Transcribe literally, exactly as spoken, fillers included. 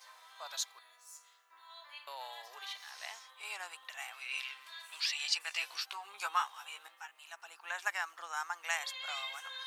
pot escollir original, eh? Jo ja no dic res, vull dir, no ho sé, hi ha gent que té costum, jo, home, evidentment per mi la pel·lícula és la que vam rodar en anglès, però, bueno...